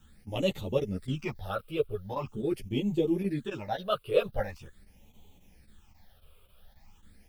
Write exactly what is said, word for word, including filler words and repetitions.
મને ખબર નથી કે ભારતીય ફૂટબોલ કોચ બિનજરૂરી રીતે લડાઈમાં કેમ પડે છે.